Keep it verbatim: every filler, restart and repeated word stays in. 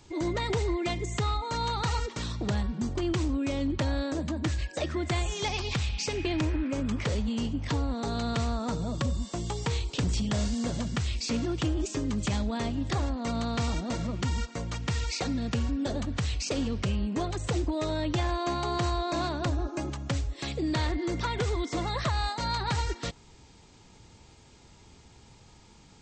雾霾污染的松，万物归无人等，再苦再累，身边无人可依靠。天气冷了，谁又提醒加外套？伤了病了，谁又给我送过药？难怕入错行。